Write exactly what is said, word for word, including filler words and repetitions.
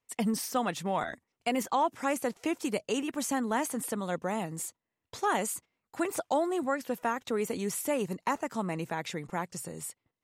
and so much more. And is all priced at fifty to eighty percent less than similar brands. Plus, Quince only works with factories that use safe and ethical manufacturing practices.